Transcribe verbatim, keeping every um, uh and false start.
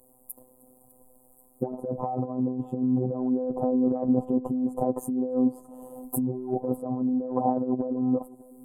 Once upon our nation, you know we'll tell you about Mister T's tuxedos. Do you or someone you know have a wedding